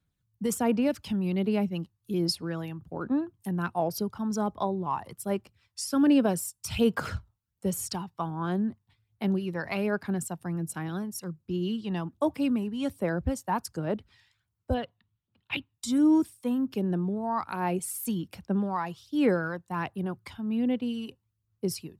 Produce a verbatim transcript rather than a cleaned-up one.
This idea of community, I think, is really important, and that also comes up a lot. It's like so many of us take this stuff on, and we either A, are kind of suffering in silence, or B, you know, okay, maybe a therapist, that's good. But I do think, and the more I seek, the more I hear that, you know, community is huge.